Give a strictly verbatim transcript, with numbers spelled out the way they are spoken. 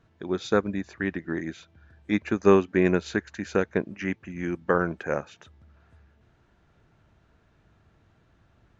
it was seventy-three degrees, each of those being a sixty second G P U burn test.